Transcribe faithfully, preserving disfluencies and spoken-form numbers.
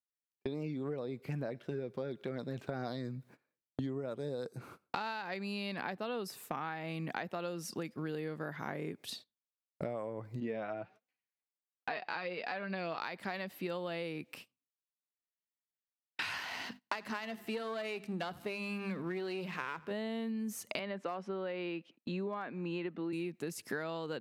Didn't you really connect to the book during the time you read it? Uh, I mean, I thought it was fine. I thought it was like really overhyped. Oh, yeah. I, I, I don't know. I kind of feel like I kind of feel like nothing really happens. And it's also like, you want me to believe this girl that